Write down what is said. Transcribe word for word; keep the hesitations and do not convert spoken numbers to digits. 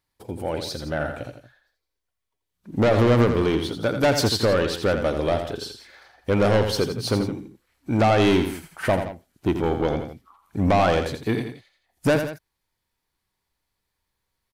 voice in America. Well, whoever believes it, that, that's a story spread by the leftists in the hopes that some naive Trump people will buy it. it that